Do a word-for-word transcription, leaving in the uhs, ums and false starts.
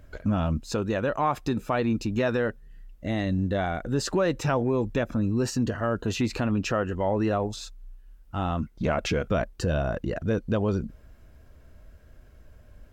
Um, so yeah, they're often fighting together, and uh, the Scoia'tael will definitely listen to her because she's kind of in charge of all the elves. Um, gotcha. But uh, yeah, that that wasn't.